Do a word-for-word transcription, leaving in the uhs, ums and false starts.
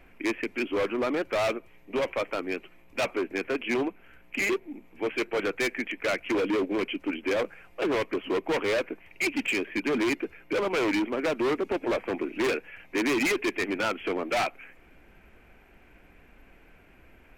esse episódio lamentável do afastamento da presidenta Dilma, que você pode até criticar aqui ou ali alguma atitude dela, mas é uma pessoa correta e que tinha sido eleita pela maioria esmagadora da população brasileira. Deveria ter terminado seu mandato.